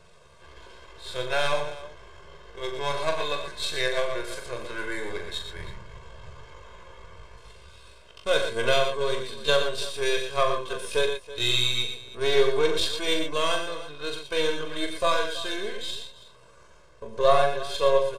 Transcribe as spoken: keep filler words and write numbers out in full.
So now we'll go and have a look and see how they fit onto the rear windscreen. Right, we're now going to demonstrate how to fit the rear windscreen blind onto this B M W five series. The blind is sort of